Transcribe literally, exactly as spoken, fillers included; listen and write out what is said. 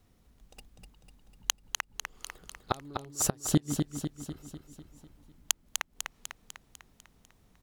Am lang sakidi